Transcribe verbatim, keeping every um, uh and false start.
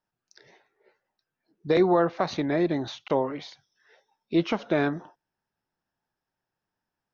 They were fascinating stories, each of them